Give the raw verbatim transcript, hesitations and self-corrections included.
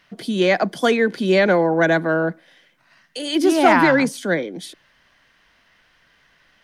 pia- a player piano or whatever. It just yeah. felt very strange.